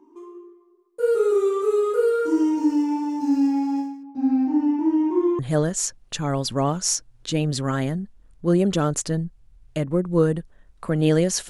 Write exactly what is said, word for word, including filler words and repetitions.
Hillis, Charles Ross, James Ryan, William Johnston, Edward Wood, Cornelius